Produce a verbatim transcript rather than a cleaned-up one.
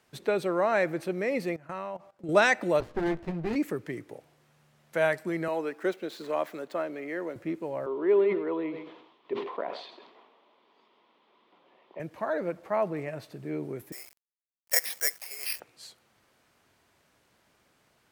does arrive, it's amazing how lackluster it can be for people. In fact, we know that Christmas is often the time of year when people are really, really depressed. And part of it probably has to do with the expectations